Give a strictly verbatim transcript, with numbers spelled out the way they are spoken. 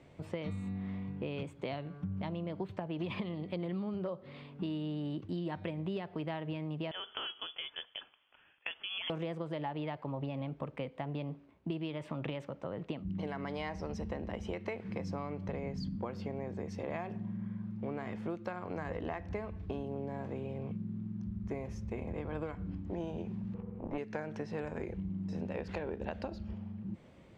Entonces, este, a, a mí me gusta vivir en, en el mundo y, y aprendí a cuidar bien mi día. Los riesgos de la vida como vienen, porque también vivir es un riesgo todo el tiempo. En la mañana son setenta y siete, que son tres porciones de cereal, una de fruta, una de lácteo y una de, de, este, de verdura. Mi dieta antes era de sesenta y dos carbohidratos.